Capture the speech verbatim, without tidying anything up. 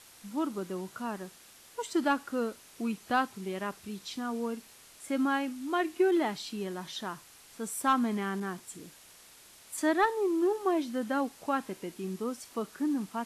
vorbă de ocară. Nu știu dacă uitatul era pricina, ori se mai marghiolea și el așa, să samene a nație. Țăranii nu mai-și dădeau coate pe dindos, făcând în fața